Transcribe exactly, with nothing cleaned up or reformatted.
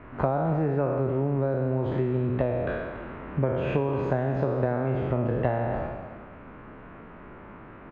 Cornices of the room were mostly intact, but showed signs of damage from the tap.